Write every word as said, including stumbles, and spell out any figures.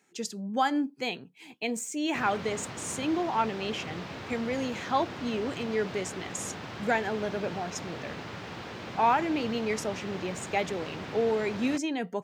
just one thing, and see how this single automation can really help you in your business run a little bit more smoother. Automating your social media scheduling or using a book